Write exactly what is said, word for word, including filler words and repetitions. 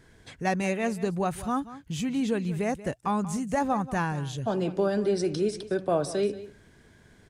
La mairesse de Bois-Franc, Julie Jolivette, en dit davantage. On n'est pas une des églises qui peut passer